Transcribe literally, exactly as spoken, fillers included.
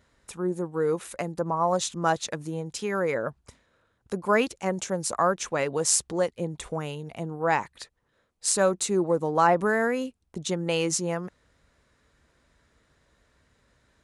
through the roof and demolished much of the interior. The great entrance archway was split in twain and wrecked. So too were the library, the gymnasium,